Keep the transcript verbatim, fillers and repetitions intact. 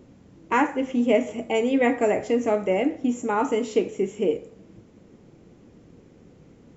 Asked if he has any recollections of them he smiles and shakes his head